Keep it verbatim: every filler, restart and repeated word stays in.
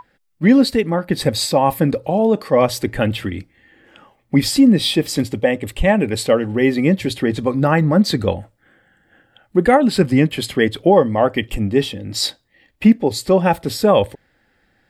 Real estate markets have softened all across the country. We've seen this shift since the Bank of Canada started raising interest rates about nine months ago. Regardless of the interest rates or market conditions, people still have to sell.